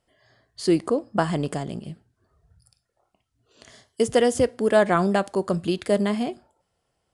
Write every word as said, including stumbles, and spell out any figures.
सुई को बाहर निकालेंगे। इस तरह से पूरा राउंड आपको कंप्लीट करना है।